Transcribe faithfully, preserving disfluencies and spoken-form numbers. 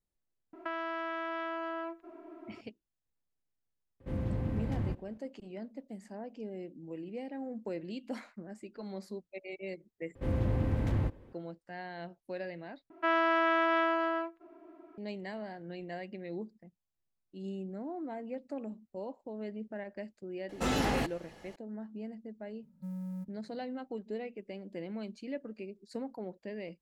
Mira, te cuento que yo antes pensaba que Bolivia era un pueblito, así como súper, des- como está fuera de mar. No hay nada, no hay nada que me guste. Y no, me ha abierto los ojos venir para acá a estudiar y lo respeto más bien este país. No son la misma cultura que ten- tenemos en Chile porque somos como ustedes.